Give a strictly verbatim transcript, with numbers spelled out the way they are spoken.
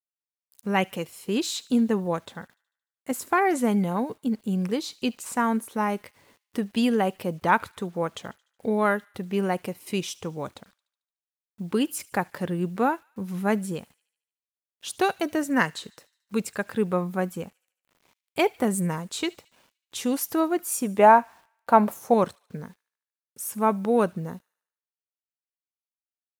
Like a fish in the water. As far as I know, in English it sounds like to be like a duck to water or to be like a fish to water. Быть как рыба в воде. Что это значит, быть как рыба в воде? Это значит чувствовать себя комфортно, свободно.